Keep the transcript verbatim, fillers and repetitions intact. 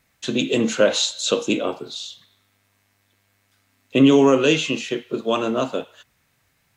to the interests of the others. In your relationship with one another,